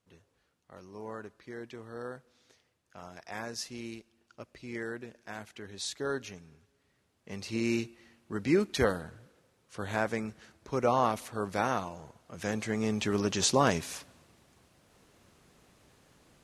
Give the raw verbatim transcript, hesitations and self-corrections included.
Our Lord appeared to her uh, as he appeared after his scourging, and he rebuked her for having put off her vow of entering into religious life.